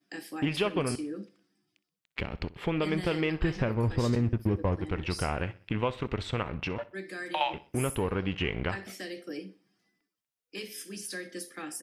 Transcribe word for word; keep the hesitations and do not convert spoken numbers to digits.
Il gioco non è... Fondamentalmente servono solamente due cose per giocare: il vostro personaggio o una torre di Jenga.